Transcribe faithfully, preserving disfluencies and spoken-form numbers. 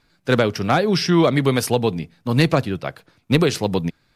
Treba ju čo najúžšiu a my budeme slobodní. No neplatí to tak. Nebudeš slobodný.